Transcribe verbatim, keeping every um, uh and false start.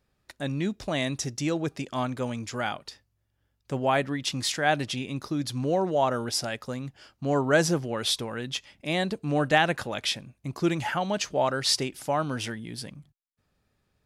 a new plan to deal with the ongoing drought. The wide-reaching strategy includes more water recycling, more reservoir storage, and more data collection, including how much water state farmers are using.